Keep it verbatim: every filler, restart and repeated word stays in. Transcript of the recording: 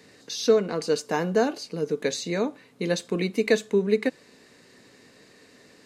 Són els estàndards, l'educació i les polítiques públiques